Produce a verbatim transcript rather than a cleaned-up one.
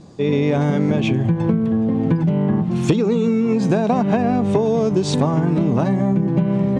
I measure feelings that I have for this fine land.